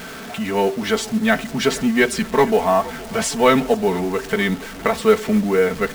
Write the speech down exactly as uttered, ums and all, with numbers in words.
Kýho úžasný, nějaký úžasný věci pro Boha ve svém oboru, ve kterým pracuje, funguje, ve